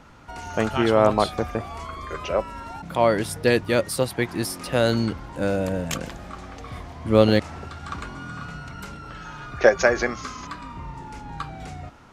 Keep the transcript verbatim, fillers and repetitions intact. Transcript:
Thank nice you, uh, Mike fifty. Good job. Car is dead. Yeah, suspect is ten. Uh, running. Okay, tase him.